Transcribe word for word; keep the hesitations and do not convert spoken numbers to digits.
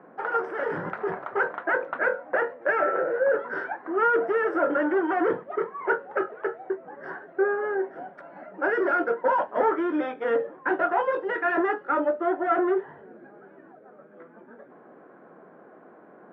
వచ్చేసండి మరి మరి అంత ಹೋಗಿರ್ಲಿಕ್ಕೆ ಅಂತ ಕಾಮತ್ನೆ ಕಾಮತ್ತೋಪು ಅನ್ನಿ